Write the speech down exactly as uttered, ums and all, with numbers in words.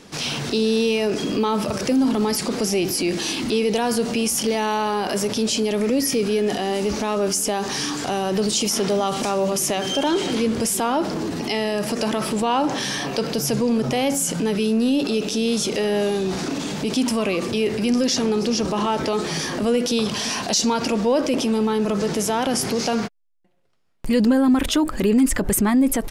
І мав активну громадську позицію. І відразу після закінчення революції він відправився, долучився до лав правого сектора. Він писав, фотографував, тобто це був митець на війні, який, який творив. І він лишив нам дуже багато, великий шмат роботи, який ми маємо робити зараз тут. Людмила Марчук – рівненська письменниця